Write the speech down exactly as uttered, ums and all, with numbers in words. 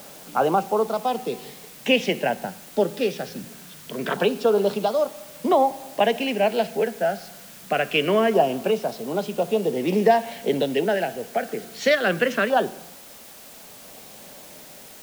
Además, por otra parte, ¿qué se trata? ¿Por qué es así? ¿Por un capricho del legislador? No, para equilibrar las fuerzas, para que no haya empresas en una situación de debilidad en donde una de las dos partes, sea la empresarial